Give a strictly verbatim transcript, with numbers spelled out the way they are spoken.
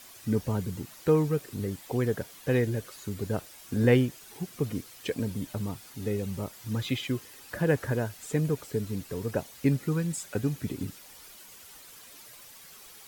ꯅꯨꯄꯥꯗꯨꯕꯨ ꯇꯔꯨꯛꯔꯛ ꯂꯩ ꯀꯣꯏꯔꯒ ꯇꯔꯦꯠꯂꯛ ꯁꯨꯕꯗ ꯂꯩ ꯍꯨꯛꯄꯒꯤ ꯆꯠꯅꯕꯤ ꯑꯃ ꯂꯩꯔꯝꯕ ꯃꯁꯤꯁꯨ ꯈꯔ ꯈꯔ ꯁꯦꯝꯗꯣꯛ ꯁꯦꯝꯖꯤꯟ ꯇꯧꯔꯒ ꯏꯟꯐ꯭ꯂꯨꯑꯦꯟꯁ ꯑꯗꯨꯝ ꯄꯤꯔꯛꯏ꯫